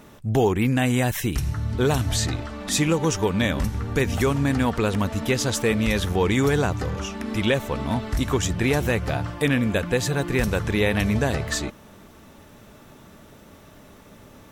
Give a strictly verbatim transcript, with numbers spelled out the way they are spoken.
Μπορεί να ιαθεί. Λάμψη. Σύλλογος Γονέων Παιδιών με Νεοπλασματικές Ασθένειες Βορείου Ελλάδος. Τηλέφωνο είκοσι τρία δέκα ενενήντα τέσσερα τριάντα τρία ενενήντα έξι.